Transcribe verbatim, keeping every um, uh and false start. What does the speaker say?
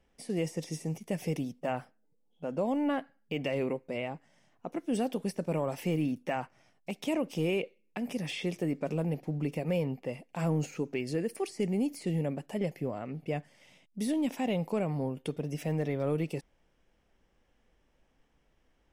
Penso di essersi sentita ferita da donna e da europea. Ha proprio usato questa parola, ferita. È chiaro che anche la scelta di parlarne pubblicamente ha un suo peso ed è forse l'inizio di una battaglia più ampia. Bisogna fare ancora molto per difendere i valori che